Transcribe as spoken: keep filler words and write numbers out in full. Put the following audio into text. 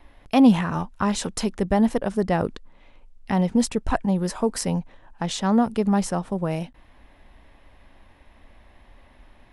Anyhow, I shall take the benefit of the doubt, and if Mister Putney was hoaxing, I shall not give myself away.